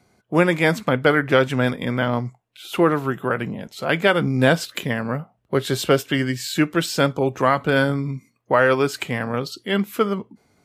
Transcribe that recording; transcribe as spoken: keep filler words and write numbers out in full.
went against my better judgment, and now I'm sort of regretting it. So I got a Nest camera, which is supposed to be these super simple drop-in wireless cameras. And for the